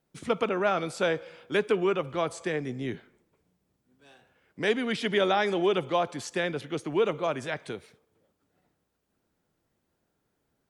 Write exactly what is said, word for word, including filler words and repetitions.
flip it around and say, let the word of God stand in you. Amen. Maybe we should be allowing the word of God to stand us because the word of God is active.